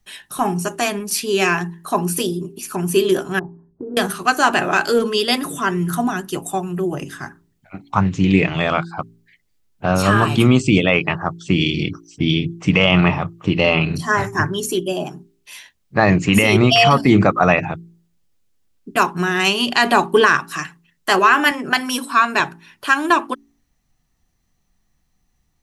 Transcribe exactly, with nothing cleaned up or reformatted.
ของสแตนเชียของสีของสีเหลืองอ่ะสีเหลืองเขาก็จะแบบว่าเออมีเล่นควันเข้ามาเกี่ยวข้องด้วยค่ะควันสีเหลืองเลยเหรอครับแล้วแล้วใช่เมื่อกี้มีสีอะไรอีกนะครับสีสีสีแดงไหมครับสีแดงใช่ค่ะมีสีแดงได้สีแดงนี่สีแดง เข้าธีมกับอะไรครับดอกไม้อ่ะดอกกุหลาบค่ะแต่ว่ามันมันมีความแบบทั้งดอกกุ